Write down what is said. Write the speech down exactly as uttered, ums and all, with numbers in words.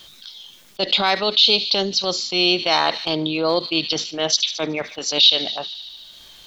The tribal chieftains will see that, and you'll be dismissed from your position of